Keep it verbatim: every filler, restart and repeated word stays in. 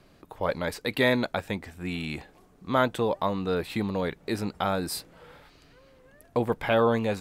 quite nice. Again, I think the mantle on the humanoid isn't as overpowering as